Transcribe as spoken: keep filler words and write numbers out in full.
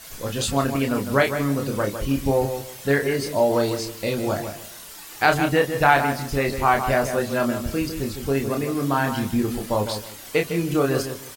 or just want to be in the right room with the right people, there is always a way. As we did dive into today's podcast, ladies and gentlemen, please, please, please, let me remind you, beautiful folks, if you enjoy this,